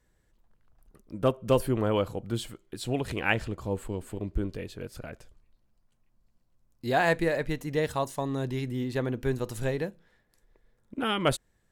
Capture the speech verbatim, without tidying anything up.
Dat, dat viel me heel erg op. Dus Zwolle ging eigenlijk gewoon voor, voor een punt deze wedstrijd. Ja, heb je, heb je het idee gehad van uh, die, die zijn met een punt wel tevreden? Nou, maar